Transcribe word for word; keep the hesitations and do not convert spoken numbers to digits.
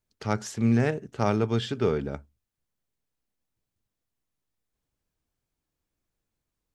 Taksim'le Tarlabaşı da öyle.